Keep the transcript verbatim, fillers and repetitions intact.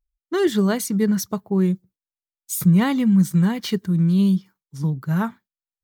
Ну и жила себе на спокое. Сняли мы, значит, у ней луга,